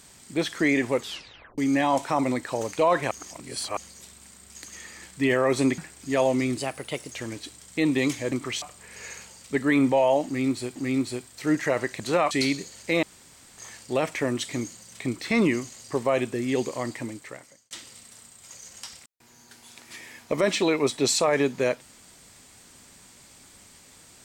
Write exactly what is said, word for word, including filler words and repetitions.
This created what we now commonly call a doghouse on the side. The arrows in the yellow means that protected turn is ending, heading for stop. The green ball means that means that through traffic can proceed, and left turns can continue provided they yield to oncoming traffic. Eventually, it was decided that